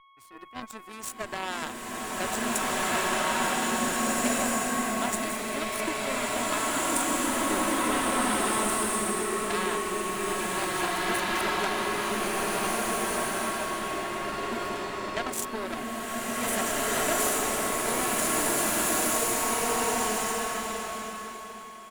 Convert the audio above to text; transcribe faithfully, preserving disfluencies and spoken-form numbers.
Do ponto de vista da, da mas tem tantos que elas foram